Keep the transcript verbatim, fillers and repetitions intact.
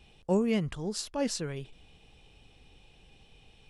Oriental spicery.